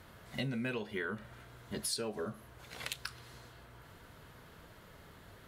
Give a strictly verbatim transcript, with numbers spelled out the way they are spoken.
In the middle here, it's silver.